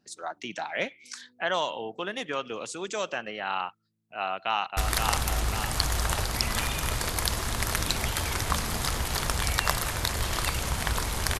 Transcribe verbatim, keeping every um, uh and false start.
ဆိုတာသိတာတယ်အဲ့တော့ဟိုကိုလည်းနေပြောလို့အစိုးကြောတန်တရားအာကအာက